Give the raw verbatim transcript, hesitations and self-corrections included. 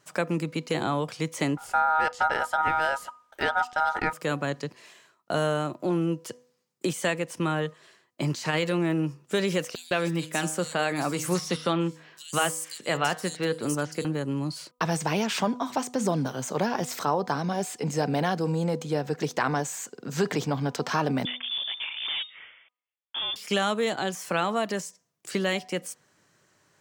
Aufgabengebiete auch, Lizenz aufgearbeitet. Und ich sage jetzt mal, Entscheidungen würde ich jetzt, glaube ich, nicht ganz so sagen, aber ich wusste schon, was erwartet wird und was getan werden muss. Aber es war ja schon auch was Besonderes, oder? Als Frau damals in dieser Männerdomäne, die ja wirklich damals wirklich noch eine totale Männer. Ich glaube, als Frau war das vielleicht jetzt